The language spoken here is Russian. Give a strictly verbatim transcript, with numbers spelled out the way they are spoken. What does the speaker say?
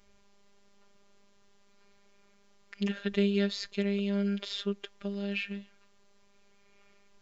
дахадаевский район суд положи